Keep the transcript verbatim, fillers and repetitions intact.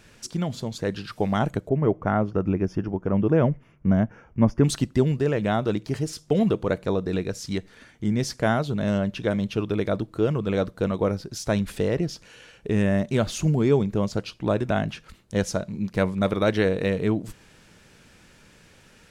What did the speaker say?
que não são sede de comarca, como é o caso da delegacia de Boqueirão do Leão, né, nós temos que ter um delegado ali que responda por aquela delegacia. E nesse caso, né, antigamente era o delegado Cano, o delegado Cano agora está em férias, é, e assumo eu, então, essa titularidade. Essa, que na verdade é, é eu...